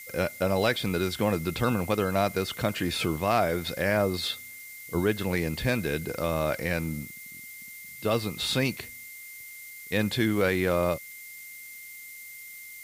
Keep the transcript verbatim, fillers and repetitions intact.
a, an election that is going to determine whether or not this country survives as originally intended uh, and doesn't sink into a uh,